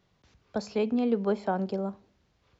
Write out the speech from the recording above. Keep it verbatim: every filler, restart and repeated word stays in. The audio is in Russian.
последняя любовь ангела